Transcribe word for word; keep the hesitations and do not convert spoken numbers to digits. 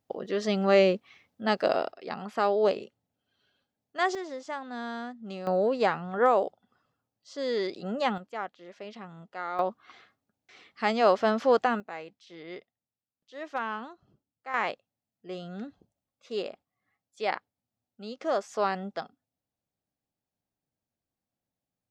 就是因为那个羊骚味。那事实上呢，牛羊肉是营养价值非常高，含有丰富蛋白质、脂肪、钙、磷、铁、钾、尼克酸等。